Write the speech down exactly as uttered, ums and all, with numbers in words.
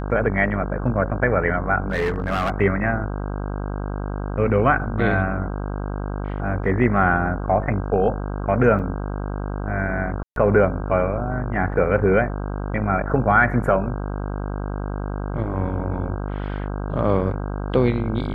tôi đã từng nghe nhưng mà sẽ không có trong sách vở để mà bạn để để mà bạn tìm nhá. Tôi đố bạn là ừ. à, cái gì mà có thành phố, có đường, à, cầu đường, có nhà cửa các thứ ấy, nhưng mà lại không có ai sinh sống. Ờ, ờ, tôi nghĩ